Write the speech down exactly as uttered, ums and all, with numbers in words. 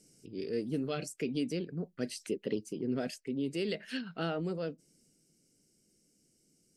январской недели, ну, почти третьей январской недели, мы